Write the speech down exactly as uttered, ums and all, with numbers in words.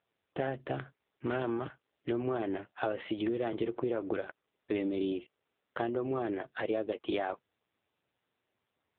taata, maama n'omwana abasigirwe erangi erikwiragura bemereire kandi omwana ari hagati yaabo.